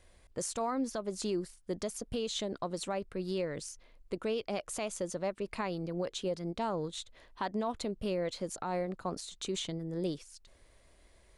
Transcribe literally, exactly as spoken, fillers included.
The storms of his youth, the dissipation of his riper years, the great excesses of every kind in which he had indulged, had not impaired his iron constitution in the least.